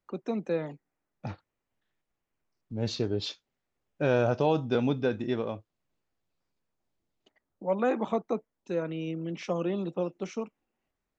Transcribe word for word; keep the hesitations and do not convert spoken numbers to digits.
كنت انت يعني. ماشي يا باشا. آه، هتقعد مدة قد ايه بقى؟ والله بخطط يعني من شهرين لثلاث اشهر.